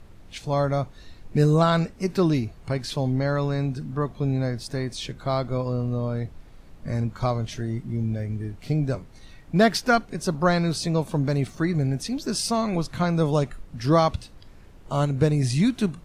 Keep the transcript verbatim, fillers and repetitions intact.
Florida. Milan, Italy. Pikesville, Maryland. Brooklyn, United States. Chicago, Illinois. And Coventry, United Kingdom. Next up, it's a brand new single from Benny Friedman. It seems this song was kind of like dropped on Benny's YouTube